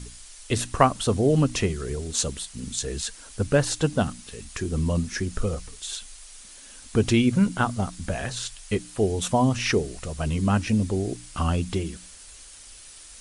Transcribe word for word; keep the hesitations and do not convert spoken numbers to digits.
is perhaps of all material substances the best adapted to the monetary purpose. But even at that best, it falls far short of an imaginable ideal.